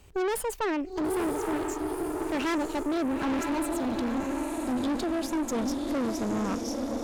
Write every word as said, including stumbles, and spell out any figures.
We miss his farm and the sound of his voice, for habit had made them almost necessary to him, and each of your senses fills the walls.